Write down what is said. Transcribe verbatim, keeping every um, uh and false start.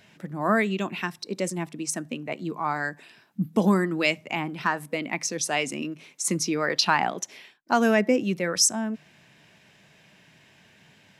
entrepreneur. You don't have to, it doesn't have to be something that you are born with and have been exercising since you were a child. Although I bet you there were some